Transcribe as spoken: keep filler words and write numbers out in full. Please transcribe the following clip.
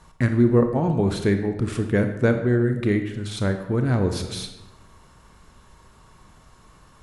and we were almost able to forget that we were engaged in psychoanalysis.